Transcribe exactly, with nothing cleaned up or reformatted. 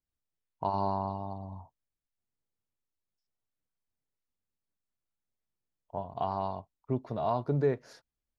아, 어, 아, 그렇구나. 아, 근데